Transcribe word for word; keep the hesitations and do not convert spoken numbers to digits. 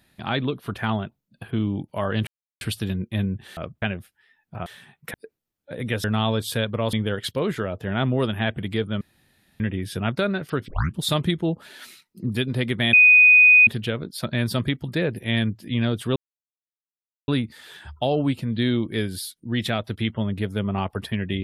I look for talent who are interested in, in uh, kind of, uh, I guess, their knowledge set, but also their exposure out there. And I'm more than happy to give them opportunities. And I've done that for a few people. Some people didn't take advantage of it, and some people did. And, you know, it's really, really all we can do is reach out to people and give them an opportunity